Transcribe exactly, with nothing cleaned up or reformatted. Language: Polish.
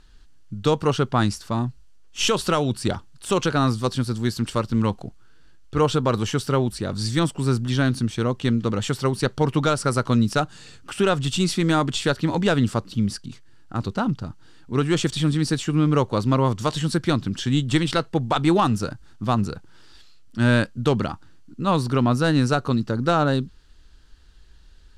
do, proszę Państwa, siostra Łucja. Co czeka nas w dwa tysiące dwudziestym czwartym roku? Proszę bardzo, siostra Łucja. W związku ze zbliżającym się rokiem, dobra, siostra Łucja, portugalska zakonnica, która w dzieciństwie miała być świadkiem objawień fatimskich. A to tamta. Urodziła się w tysiąc dziewięćset siódmym roku, a zmarła w dwa tysiące piątym, czyli dziewięć lat po babie Wandze. Wandze. E, dobra. No, zgromadzenie, zakon i tak dalej.